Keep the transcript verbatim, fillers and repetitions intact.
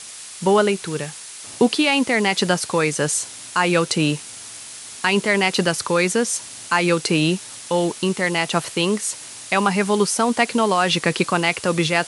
Boa leitura. O que é a Internet das Coisas, I O T? A Internet das Coisas, I O T, ou Internet of Things, é uma revolução tecnológica que conecta objetos